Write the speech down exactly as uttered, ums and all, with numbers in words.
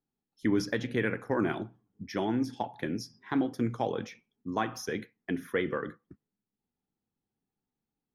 He was educated at Cornell, Johns Hopkins, Hamilton College, Leipzig, and Freiburg.